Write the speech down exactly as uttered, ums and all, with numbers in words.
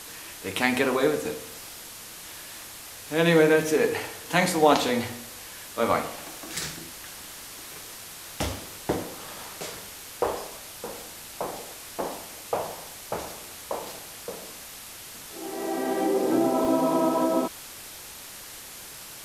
They can't get away with it. Anyway, that's it. Thanks for watching. Bye bye.